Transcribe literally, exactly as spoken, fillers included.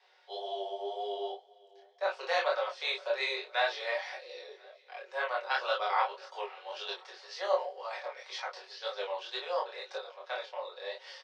وتعرفوا دايما لما في فريق ناجح دايما اغلب العابه بتكون موجوده بالتلفزيون، واحنا ما بنحكيش عن التلفزيون زي ما موجود اليوم، الانترنت ما كانش